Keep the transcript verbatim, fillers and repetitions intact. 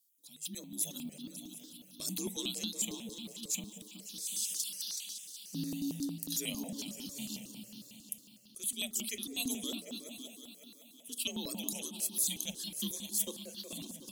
관심이 없는 사람이 만들 거라겠죠. 그렇죠? 음, 그래요. 그래서 그냥 그렇게 끝나는 거예요. 그렇죠. 만들 거라고 했으니까.